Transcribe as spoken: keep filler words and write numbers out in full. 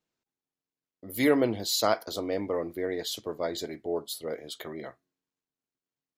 Veerman has sat as a member on various supervisory boards throughout his career.